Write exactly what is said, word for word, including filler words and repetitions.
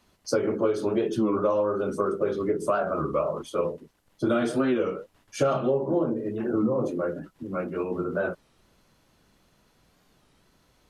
Second place will get two hundred dollars, and first place will get five hundred dollars. So it's a nice way to shop local, and, and who knows, you might you might get a little bit of that.